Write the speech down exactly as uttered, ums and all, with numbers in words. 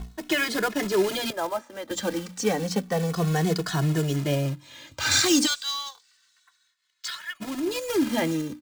학교를 졸업한 지 오 년이 넘었음에도 저를 잊지 않으셨다는 것만 해도 감동인데 다 잊어도 저를 못 잊는다니.